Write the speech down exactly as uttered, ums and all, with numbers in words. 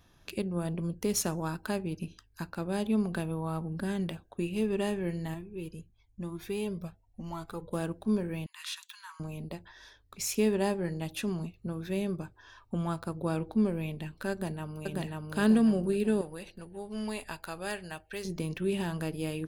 Edward Mutesa wa kabiri akaba ari omugabe wa Buganda kwiha ebiro abiri na bibiri Novemba omwaka gwa rukumi rwenda ashatu na mwenda kuhisya ebiro abiri na kimwe Novemba omwaka gwa rukumi rwenda nkaaga na mwenda kandi omu bwire obwe nibwo bumwe akaba ari na purezidenti w'ihanga rya Uganda.